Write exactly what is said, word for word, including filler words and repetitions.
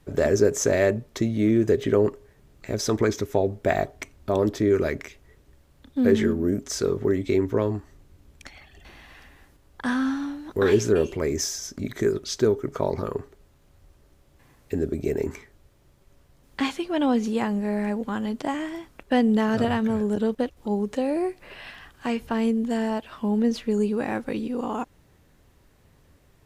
That is that sad to you that you don't have someplace to fall back onto, like mm-hmm. as your roots of where you came from? Um, or is I there think... a place you could still could call home in the beginning? I think when I was younger, I wanted that. But now that oh, okay. I'm a little bit older, I find that home is really wherever you are.